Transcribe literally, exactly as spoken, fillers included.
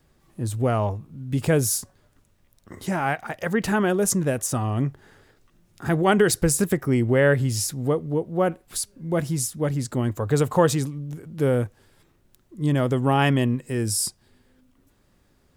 as well, because yeah, I, I, every time I listen to that song, I wonder specifically where he's what what what what he's what he's going for, because of course he's the you know the rhyming is